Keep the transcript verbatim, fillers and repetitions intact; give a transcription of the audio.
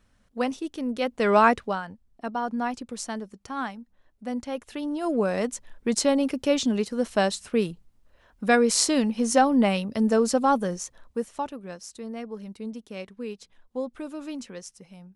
When he can get the right one about ninety percent of the time, then take three new words, returning occasionally to the first three. Very soon his own name and those of others, with photographs to enable him to indicate which, will prove of interest to him.